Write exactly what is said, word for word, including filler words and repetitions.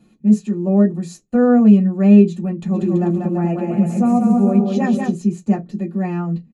Mister Lord was thoroughly enraged when Toby left the wagon and saw the boy just as he stepped to the ground.